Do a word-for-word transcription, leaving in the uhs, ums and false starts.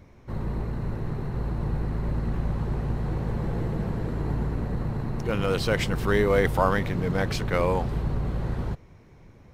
Got another section of freeway, Farmington, New Mexico.